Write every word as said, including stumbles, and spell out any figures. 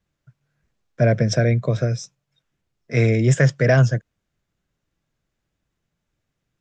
para pensar en cosas eh, y esta esperanza.